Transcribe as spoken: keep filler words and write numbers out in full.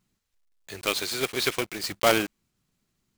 Entonces ese fue, ese fue el principal